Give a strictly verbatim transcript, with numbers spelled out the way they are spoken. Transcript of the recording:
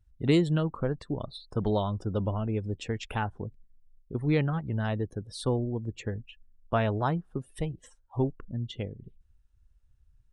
It is no credit to us to belong to the body of the Church Catholic if we are not united to the soul of the Church by a life of faith, hope, and charity.